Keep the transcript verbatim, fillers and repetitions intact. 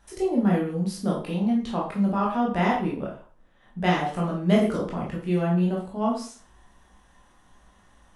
sitting in my room smoking and talking about how bad we were. Bad from a medical point of view, I mean, of course.